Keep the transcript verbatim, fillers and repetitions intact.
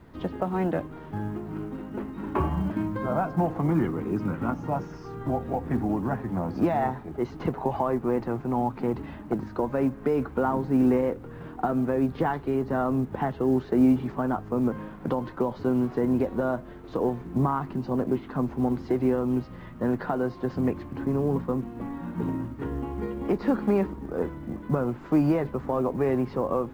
just behind it. Now that's more familiar, really, isn't it? That's that's what what people would recognise. Yeah, it's a typical hybrid of an orchid. It's got a very big, blousy lip, um, very jagged um, petals. So you usually find that from odontoglossums. Then you get the sort of markings on it which come from oncidiums. Then the colours just a mix between all of them. It took me, a, well, three years before I got really sort of